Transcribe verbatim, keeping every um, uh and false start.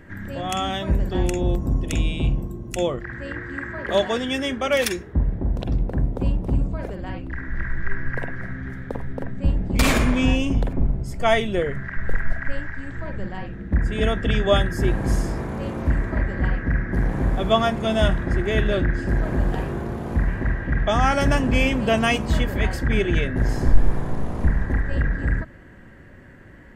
One, two, three, four. Oh, kunin nyo na yung barrel. Thank you for the light. Thank you. Give me Skyler. Thank you for the light. zero three one six. Thank you for the light. Abangan ko na. Sige, Lods. Pangalan ng game, The Night Shift Experience.